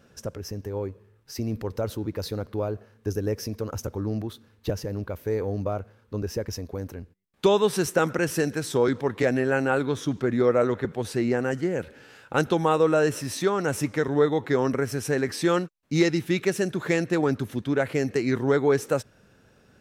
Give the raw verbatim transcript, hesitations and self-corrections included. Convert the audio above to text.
está presente hoy, sin importar su ubicación actual, desde Lexington hasta Columbus, ya sea en un café o un bar, donde sea que se encuentren. Todos están presentes hoy porque anhelan algo superior a lo que poseían ayer. Han tomado la decisión, así que ruego que honres esa elección y edifiques en tu gente o en tu futura gente, y ruego estas